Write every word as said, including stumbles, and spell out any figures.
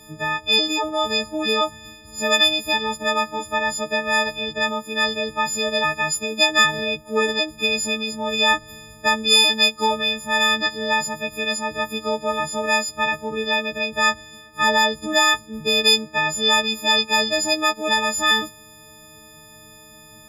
Tramo final del paseo de la Castellana. Recuerden que ese mismo día también comenzarán las afecciones al tráfico por las obras para cubrir la eme treinta a la altura de Ventas. La vicealcaldesa Inmaculada Sanz